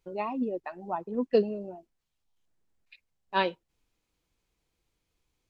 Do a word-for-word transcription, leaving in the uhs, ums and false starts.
con gái vừa tặng quà cho thú cưng luôn rồi. Rồi